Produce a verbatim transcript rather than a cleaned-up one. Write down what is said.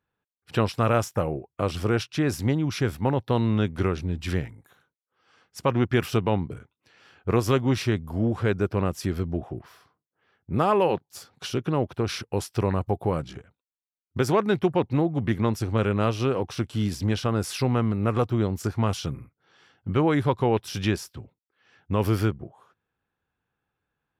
Wciąż narastał, aż wreszcie zmienił się w monotonny, groźny dźwięk. Spadły pierwsze bomby. Rozległy się głuche detonacje wybuchów. „Nalot!” krzyknął ktoś ostro na pokładzie. Bezładny tupot nóg biegnących marynarzy, okrzyki zmieszane z szumem nadlatujących maszyn. Było ich około trzydziestu. Nowy wybuch.